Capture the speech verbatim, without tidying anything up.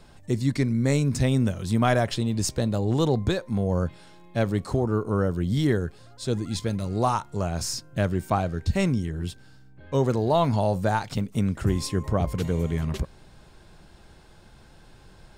if you can maintain those. You might actually need to spend a little bit more every quarter or every year so that you spend a lot less every five or ten years. Over the long haul, that can increase your profitability on a project.